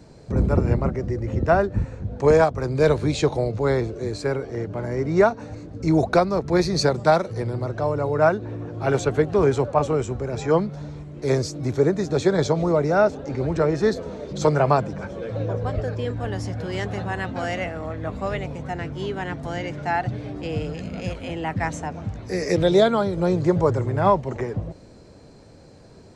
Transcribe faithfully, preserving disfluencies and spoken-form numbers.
Aprender desde marketing digital, puede aprender oficios como puede eh, ser eh, panadería y buscando después insertar en el mercado laboral a los efectos de esos pasos de superación en diferentes situaciones que son muy variadas y que muchas veces son dramáticas. ¿Por cuánto tiempo los estudiantes van a poder, o los jóvenes que están aquí, van a poder estar eh, en la casa? Eh, en realidad no hay, no hay un tiempo determinado porque